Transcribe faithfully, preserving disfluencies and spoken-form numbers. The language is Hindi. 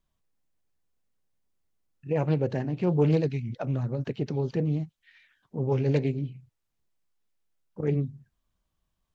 अरे आपने बताया ना कि वो बोलने लगेगी, अब नॉर्मल तक ये तो बोलते नहीं है, वो बोलने लगेगी। कोई नहीं।